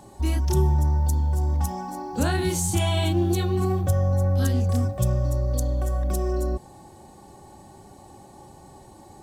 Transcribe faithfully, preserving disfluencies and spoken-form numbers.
Беду по-весеннему по льду.